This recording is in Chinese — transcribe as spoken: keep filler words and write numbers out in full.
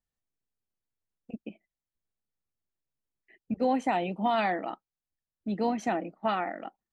你你跟我想一块儿了，你跟我想一块儿了。